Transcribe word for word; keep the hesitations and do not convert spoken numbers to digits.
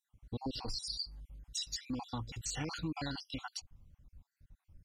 Уус цэцгэн болоод сайхан байгаас тийм